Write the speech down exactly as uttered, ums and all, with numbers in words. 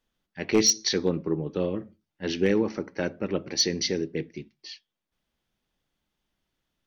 Aquest segon promotor es veu afectat per la presència de pèptids.